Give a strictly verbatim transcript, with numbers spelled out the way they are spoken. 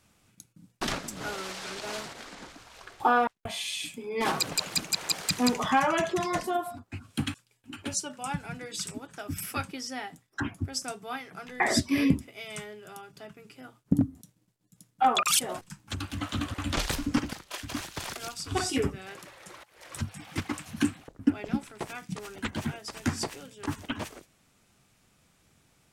Uh, sh no. How do I kill myself? Press the button under. What the fuck is that? Press the button under escape and uh, type in kill. Oh, kill. I could also fuck see you. that. Well, I know for a fact you want to die, so I just killed you.